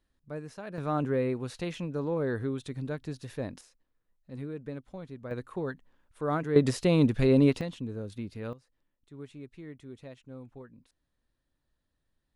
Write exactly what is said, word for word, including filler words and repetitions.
By the side of André was stationed the lawyer who was to conduct his defense, and who had been appointed by the court, for André disdained to pay any attention to those details, to which he appeared to attach no importance.